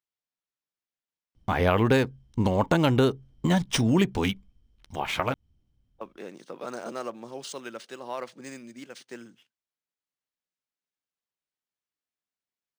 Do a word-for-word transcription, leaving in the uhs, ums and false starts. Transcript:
അയാളുടെ നോട്ടം കണ്ട് ഞാൻ ചൂളിപ്പോയി. വഷളൻ. طب يعني طب انا انا لما هوصل للافتيل هعرف منين ان دي لافتيل؟